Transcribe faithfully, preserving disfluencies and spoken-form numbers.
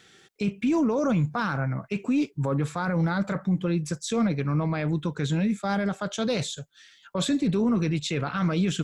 e più loro imparano. E qui voglio fare un'altra puntualizzazione che non ho mai avuto occasione di fare, la faccio adesso. Ho sentito uno che diceva: ah, ma io su